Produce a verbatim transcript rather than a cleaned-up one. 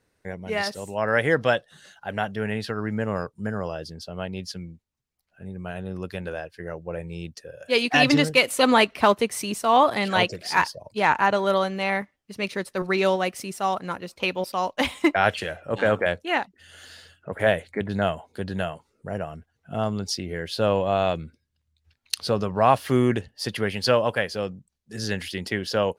I got my yes. distilled water right here, but I'm not doing any sort of remineral mineralizing. So I might need some, I need to, I need to look into that, figure out what I need to. Yeah. You can even just it. get some like Celtic sea salt and Celtic like, add, salt. yeah, add a little in there. Just make sure it's the real like sea salt and not just table salt. Gotcha. Okay. Okay. Yeah. Okay. Good to know. Good to know. Right on. Um, let's see here. So, um, so the raw food situation. So, okay. So this is interesting too. So